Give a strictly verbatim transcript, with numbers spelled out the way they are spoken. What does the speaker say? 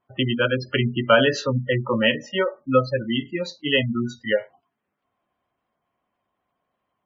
actividades principales son el comercio, los servicios y la industria.